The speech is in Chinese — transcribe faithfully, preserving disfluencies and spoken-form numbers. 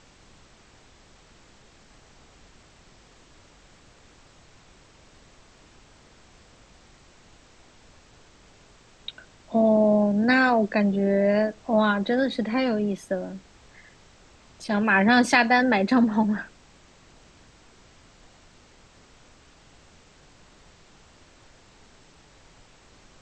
哦，那我感觉哇，真的是太有意思了，想马上下单买帐篷了。